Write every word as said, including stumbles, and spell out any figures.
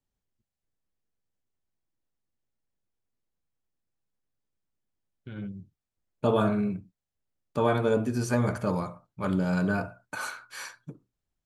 مم. طبعا. طبعا اتغديتوا سمك طبعا ولا لا؟